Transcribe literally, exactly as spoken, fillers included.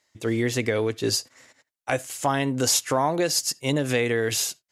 three years ago, which is I find the strongest innovators